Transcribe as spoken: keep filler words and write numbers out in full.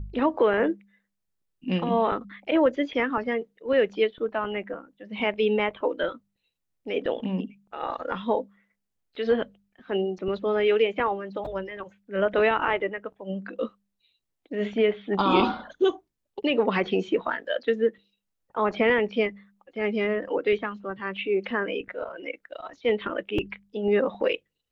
摇滚。嗯，哦，哎，我之前好像我有接触到那个就是 heavy metal 的那种，嗯，呃，然后就是很很怎么说呢，有点像我们中文那种死了都要爱的那个风格，就是歇斯底里，啊，那个我还挺喜欢的。就是哦，前两天前两天我对象说他去看了一个那个现场的 gig 音乐会，